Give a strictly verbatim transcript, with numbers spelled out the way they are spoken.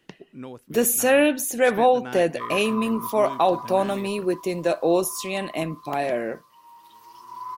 The Serbs revolted, aiming for autonomy within the Austrian Empire.